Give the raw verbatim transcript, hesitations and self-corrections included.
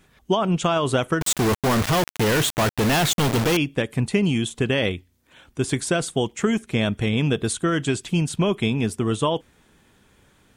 Lawton Child's efforts to reform health care sparked a national debate that continues today. The successful Truth campaign that discourages teen smoking is the result